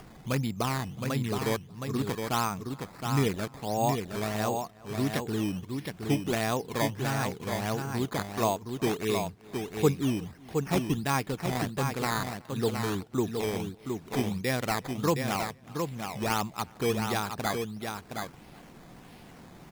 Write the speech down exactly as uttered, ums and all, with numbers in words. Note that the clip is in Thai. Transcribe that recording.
ไม่มีบ้านไม่มีรถรู้จักสร้างเหนื่อยแล้วท้อแล้วรู้จักลืมทุกข์แล้วร้องไห้แล้วรู้จักปลอบตัวเองคนอื่นให้คุณได้ก็แค่ต้นกล้าลงมือปลูกเองจึงได้รับร่มเงายามอับจนยากราด